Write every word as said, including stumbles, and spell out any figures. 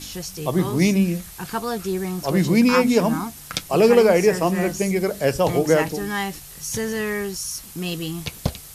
अभी हुई नहीं है, अभी हुई नहीं है कि हम अलग अलग आइडिया सामने रखते हैं कि अगर ऐसा हो गया तो